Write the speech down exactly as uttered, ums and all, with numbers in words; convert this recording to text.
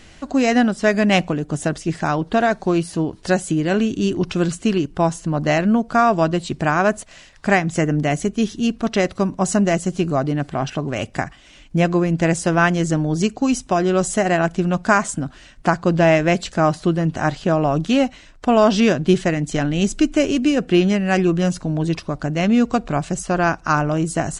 Kako jedan od svega nekoliko srpskih autora koji su trasirali i učvrstili postmodernu kao vodeći pravac krajem sedamdesetih i početkom osamdesetih godina prošlog veka. Njegovo interesovanje za muziku ispoljilo se relativno kasno, tako da je već kao student arheologije položio diferencijalne ispite i bio primljen na Ljubljansku muzičku akademiju kod profesora Alojza